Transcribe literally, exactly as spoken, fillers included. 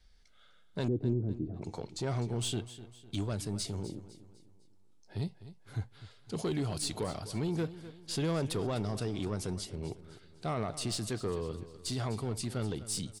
那你再听听看几家航空，几家航空是一万三千五。哎，这汇率好奇怪啊！怎么一个十六万九万，然后再一个一万三千五？当然了，其实这个几家航空的积分累计